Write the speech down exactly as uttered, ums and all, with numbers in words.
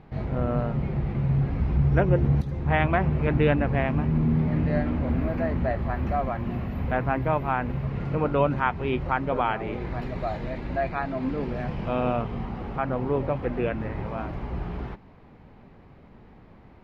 เออแล้วเงินแพงไหมเงินเดือนน่ะแพงไหมเงินเดือนผมไม่ได้แปดพันเก้าพันแปดพันเก้าพันแล้วมาโดนหักไปอีกพันกว่าบาทอีกพันกว่าบาทได้ค่านมลูกเลยเออค่านมลูกต้องเป็นเดือนเลยว่า